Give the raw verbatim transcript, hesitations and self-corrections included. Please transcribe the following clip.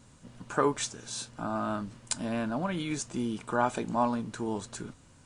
approach this. Um, and I want to use the graphic modeling tools to